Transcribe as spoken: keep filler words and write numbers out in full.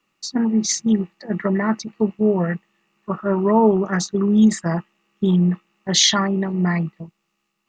She received a dramatic award for her role as Louisa in "A China Maiden".